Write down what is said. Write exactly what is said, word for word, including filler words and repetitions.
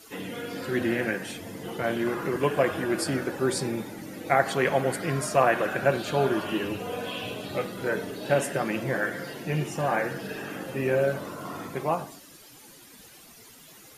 three D image, and you, it would look like you would see the person actually almost inside, like the head and shoulders view of the test dummy here, inside the, uh, the glass.